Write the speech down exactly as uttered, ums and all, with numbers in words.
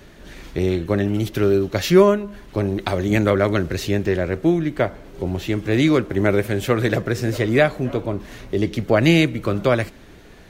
eh, con el ministro de Educación, con, habiendo hablado con el presidente de la República, como siempre digo, el primer defensor de la presencialidad, junto con el equipo ANEP y con toda la